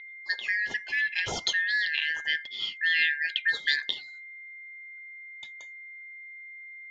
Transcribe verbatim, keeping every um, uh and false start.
Okay, the point is to realize that we are what we think.